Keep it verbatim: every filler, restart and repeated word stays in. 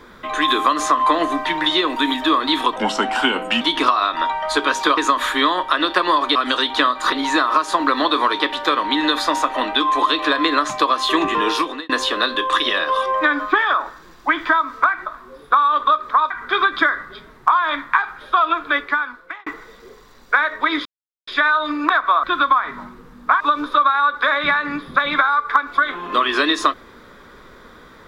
Plus de vingt-cinq ans, vous publiez en deux mille deux un livre consacré à Billy Graham. Ce pasteur très influent a notamment organisé américain organisé un rassemblement devant le Capitole en mille neuf cent cinquante-deux pour réclamer l'instauration d'une journée nationale de prière. Until we come back to the prophet to the church, I'm absolutely convinced that we shall never to the Bible. Problems of our day and save our country. Dans les années cinquante.